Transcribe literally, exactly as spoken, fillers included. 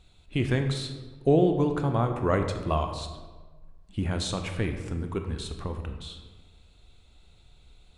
He thinks all will come out right at last. He has such faith in the goodness of Providence.